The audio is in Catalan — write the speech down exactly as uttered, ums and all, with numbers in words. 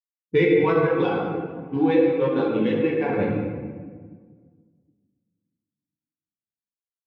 Té quatre clars. Dues tot el nivell de carrer.